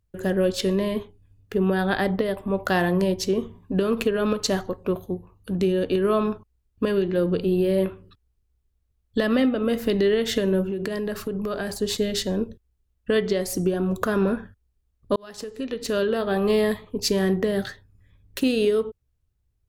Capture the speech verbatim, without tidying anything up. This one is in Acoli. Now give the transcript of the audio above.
ka rocone pi mwaka adek mukato angeci dong kiromo cako tuko odilo i rom me wi lobo iye. Lamemba me Federation of Uganda Football Association Rogers Byamukama owacho ki luco loka ang'eya i ceng adek ki i